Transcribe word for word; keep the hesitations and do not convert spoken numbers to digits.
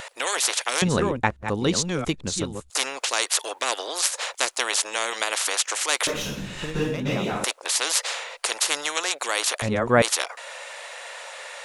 nor is it only at the least thickness of thin plates or bubbles that there is no manifest reflection. Thicknesses continually greater and greater.